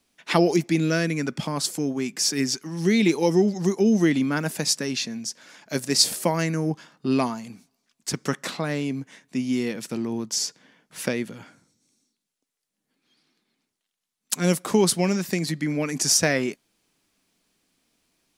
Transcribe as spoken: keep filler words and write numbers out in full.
how what we've been learning in the past four weeks is really, or all, all really manifestations of this final line to proclaim the year of the Lord's favour. And of course, one of the things we've been wanting to say